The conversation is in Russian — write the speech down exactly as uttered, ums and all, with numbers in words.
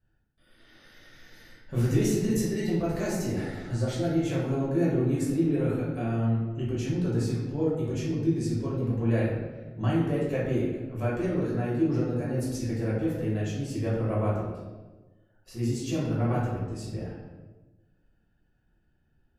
В двести тридцать третьем подкасте зашла речь об эл гэ, других стримерах, э, и почему-то до сих пор, и почему ты до сих пор не популярен. Мои пять копеек. Во-первых, найди уже наконец психотерапевта и начни себя прорабатывать. В связи с чем прорабатывать ты себя?